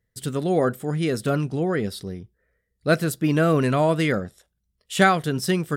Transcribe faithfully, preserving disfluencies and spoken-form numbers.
to the Lord, for he has done gloriously. Let this be known in all the earth. Shout and sing for